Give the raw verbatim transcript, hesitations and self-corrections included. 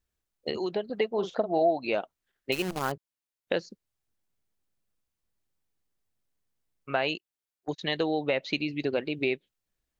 उधर तो देखो उसका वो हो गया, लेकिन वहां बस भाई उसने तो वो वेब सीरीज भी तो कर ली, वेब